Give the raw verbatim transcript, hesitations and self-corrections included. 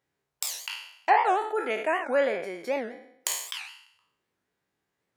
Eƒe ŋku ɖeka koe le dzedzem.